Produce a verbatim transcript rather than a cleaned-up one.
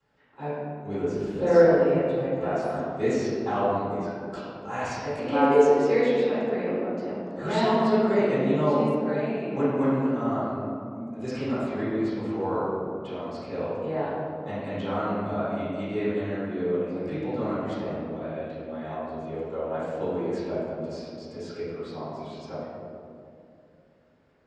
I We listen to this. thoroughly enjoyed that Yes, one. this album is classic. It is, it's Classic. seriously my three-oh-one too. Her Yeah. songs are great, and, you know, She's great. when when, um this came out three weeks before John was killed, Yeah. and and John, uh, he he gave an interview, and he's like, "People don't understand why I do my albums with Yoko, and I fully expect them to s to skip her songs, it's just how